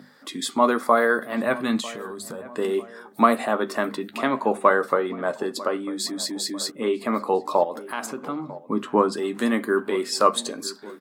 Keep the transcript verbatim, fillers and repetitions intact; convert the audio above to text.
to smother fire, and evidence shows that they might have attempted chemical firefighting methods by using a chemical called acetum, which was a vinegar-based substance.